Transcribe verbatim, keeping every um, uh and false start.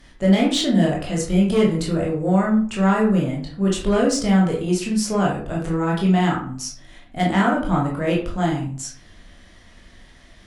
The name Chinook has been given to a warm, dry wind which blows down the eastern slope of the Rocky Mountains and out upon the Great Plains.